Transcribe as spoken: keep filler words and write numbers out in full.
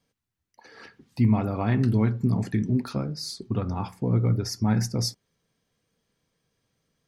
Die Malereien deuten auf den Umkreis oder Nachfolger des Meisters.